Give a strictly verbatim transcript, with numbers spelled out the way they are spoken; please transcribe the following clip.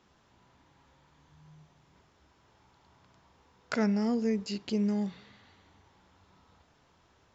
каналы ди кино